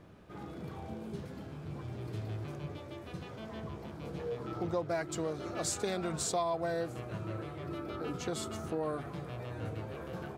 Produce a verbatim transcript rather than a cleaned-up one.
We'll go back to a, a standard saw wave, and just for